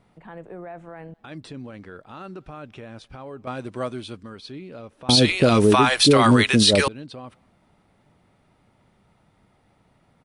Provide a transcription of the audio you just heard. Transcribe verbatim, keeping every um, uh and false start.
kind of irreverent. I'm Tim Wenger on the podcast powered by the Brothers of Mercy, a five-star five rated, five-star rated skill.